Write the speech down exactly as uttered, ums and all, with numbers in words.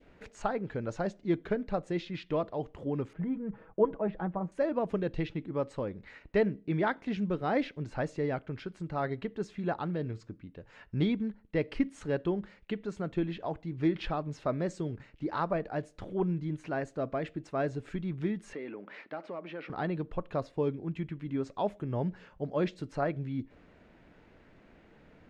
zeigen können. Das heißt, ihr könnt tatsächlich dort auch Drohne fliegen und euch einfach selber von der Technik überzeugen. Denn im jagdlichen Bereich, und das heißt ja Jagd- und Schützentage, gibt es viele Anwendungsgebiete. Neben der Kidsrettung gibt es natürlich auch die Wildschadensvermessung, die Arbeit als Drohnendienstleister, beispielsweise für die Wildzählung. Dazu habe ich ja schon einige Podcast-Folgen und YouTube-Videos aufgenommen, um euch zu zeigen, wie